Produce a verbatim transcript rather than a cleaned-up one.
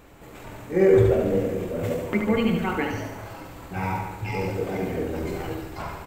Recording in progress. Nah,